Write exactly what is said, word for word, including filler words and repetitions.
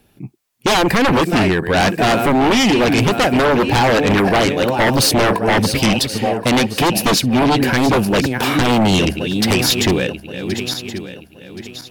Yeah, I'm kind of with you here, Brad. Uh, for me, like, it hit that middle of the palate, and you're right, like, all the smoke, all the peat, and it gets this really kind of, like, piney taste to it.